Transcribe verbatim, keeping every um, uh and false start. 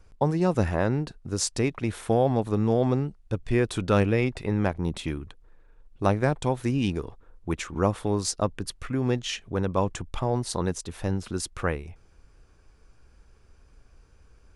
On the other hand, the stately form of the Norman appeared to dilate in magnitude, like that of the eagle, which ruffles up its plumage when about to pounce on its defenseless prey.